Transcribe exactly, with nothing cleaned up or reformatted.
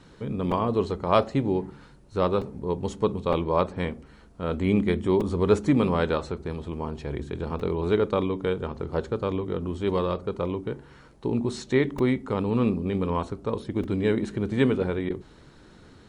नमाज और ज़कात ही वो ज़्यादा मुस्बत मुतालबात हैं दीन के जो ज़बरदस्ती मनवाए जा सकते हैं मुसलमान शहरी से। जहाँ तक रोज़े का ताल्लुक है, जहाँ तक हज का ताल्लुक है और दूसरी इबादत का ताल्लुक है, तो उनको स्टेट कोई कानूनन नहीं बनवा सकता, उसकी कोई दुनियावी इसके नतीजे में ज़ाहिर है ये